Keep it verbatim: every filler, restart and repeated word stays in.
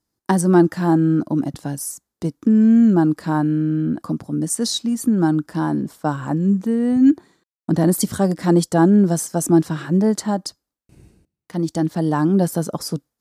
Also man kann um etwas bitten, man kann Kompromisse schließen, man kann verhandeln. Und dann ist die Frage, kann ich dann, was, was man verhandelt hat, kann ich dann verlangen, dass das auch so